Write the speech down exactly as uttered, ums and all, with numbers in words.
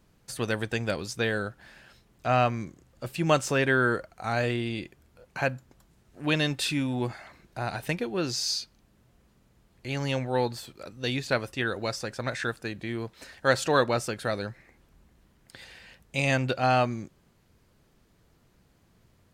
with everything that was there. Um, a few months later, I had went into, uh, I think it was Alien Worlds. They used to have a theater at Westlakes. I'm not sure if they do, or a store at Westlakes rather. And um,